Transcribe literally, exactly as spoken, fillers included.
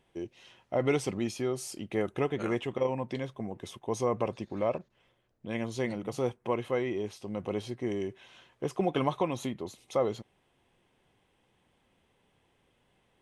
Eh, hay varios servicios y que creo que, que de Claro. hecho cada uno tiene como que su cosa particular. En, en el Ujú. caso de Spotify, esto me parece que es como que el más conocido, ¿sabes?